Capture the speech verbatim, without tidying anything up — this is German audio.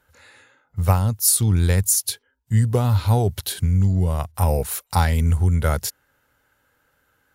war zuletzt überhaupt nur auf hundert